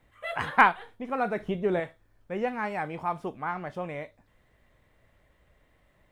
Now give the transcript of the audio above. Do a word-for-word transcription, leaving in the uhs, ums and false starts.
นี่กำลังจะคิดอยู่เลยแล้วยังไงอ่ะมีความสุขมากไหมช่วงนี้